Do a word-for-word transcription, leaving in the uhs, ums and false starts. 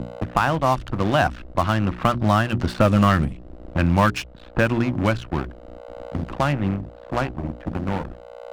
They filed off to the left behind the front line of the Southern Army and marched steadily westward, inclining slightly to the north.